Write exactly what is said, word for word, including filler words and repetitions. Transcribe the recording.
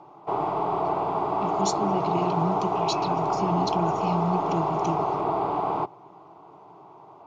El costo de crear múltiples traducciones lo hacía muy prohibitivo.